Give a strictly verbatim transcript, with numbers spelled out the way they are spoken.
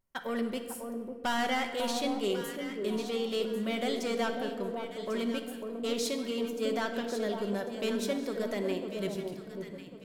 Olympics, para Asian games എന്നിവയിലെ medal ജേതാക്കൾക്കും Olympics, Asian games ജേതാക്കൾക്ക് നൽകുന്ന pension തുക തന്നെ ലഭിക്കും.